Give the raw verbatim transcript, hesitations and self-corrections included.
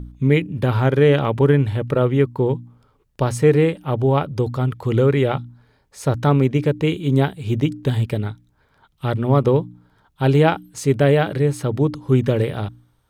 ᱢᱤᱫ ᱰᱟᱦᱟᱨ ᱨᱮ ᱟᱵᱚᱨᱮᱱ ᱦᱮᱯᱨᱟᱣᱤᱭᱟᱹ ᱠᱚ ᱯᱟᱥᱮᱨᱮ ᱟᱵᱚᱣᱟᱜ ᱫᱳᱠᱟᱱ ᱠᱷᱩᱞᱟᱹᱣ ᱨᱮᱭᱟᱜ ᱥᱟᱛᱟᱢ ᱤᱫᱤ ᱠᱟᱛᱮ ᱤᱧᱟᱹᱜ ᱦᱤᱸᱫᱤᱡ ᱛᱟᱦᱮᱸ ᱠᱟᱱᱟ ᱟᱨ ᱱᱚᱶᱟ ᱫᱚ ᱟᱞᱮᱭᱟᱜ ᱥᱮᱫᱟᱭᱟᱜ ᱨᱮ ᱥᱟᱹᱵᱩᱫ ᱦᱩᱭ ᱫᱟᱲᱮᱭᱟᱜᱼᱟ ᱾